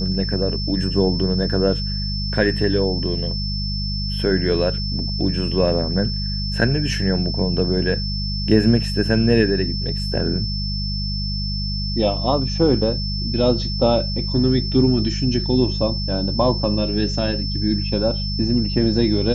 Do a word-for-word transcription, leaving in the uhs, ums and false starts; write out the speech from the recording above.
ne kadar ucuz olduğunu, ne kadar kaliteli olduğunu söylüyorlar bu ucuzluğa rağmen. Sen ne düşünüyorsun bu konuda böyle? Gezmek istesen nerelere gitmek isterdin? Ya abi şöyle birazcık daha ekonomik durumu düşünecek olursam yani Balkanlar vesaire gibi ülkeler bizim ülkemize göre